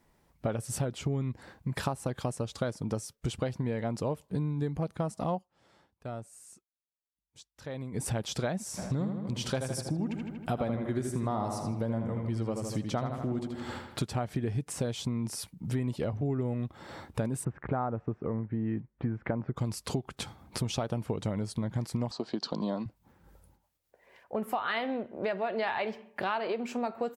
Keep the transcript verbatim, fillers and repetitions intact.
Weil das ist halt schon ein krasser, krasser Stress. Und das besprechen wir ja ganz oft in dem Podcast auch, dass Training ist halt Stress, ne? Und Stress ist gut, aber in einem gewissen Maß. Und wenn dann irgendwie sowas ist wie Junkfood, total viele Hit-Sessions, wenig Erholung, dann ist es klar, dass das irgendwie dieses ganze Konstrukt zum Scheitern verurteilen ist. Und dann kannst du noch so viel trainieren. Und vor allem, wir wollten ja eigentlich gerade eben schon mal kurz